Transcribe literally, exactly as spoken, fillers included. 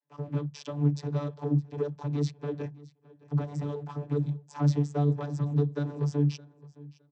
방벽 추정 물체가 더욱 뚜렷하게 식별돼 부간이 세운 방벽이 사실상 완성됐다는 것을